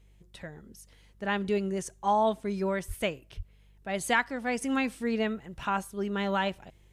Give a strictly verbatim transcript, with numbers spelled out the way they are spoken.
terms, that I'm doing this all for your sake. By sacrificing my freedom and possibly my life,